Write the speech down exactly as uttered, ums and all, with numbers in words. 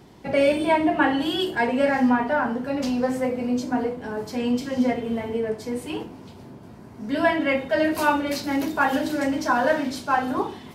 అంటే ఏంటి అంటే మళ్ళీ అడిగారు అనమాట, అందుకని వీవర్స్ దగ్గర నుంచి మళ్ళీ చేయించడం జరిగిందండి. ఇది వచ్చేసి blue and red colour combination అండి. పళ్ళు చూడండి చాలా రిచ్ పళ్ళు